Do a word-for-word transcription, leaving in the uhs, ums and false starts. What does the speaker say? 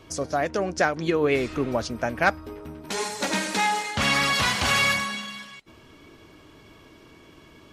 สดสายตรงจาก วี โอ เอ กรุงวอชิงตันครับ